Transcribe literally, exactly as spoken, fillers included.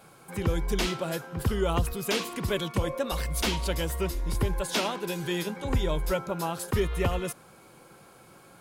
Die Leute lieber hätten. Früher hast du selbst gebettelt, heute machen's Feature-Gäste. Ich find das schade, denn während du hier auf Rapper machst, wird dir alles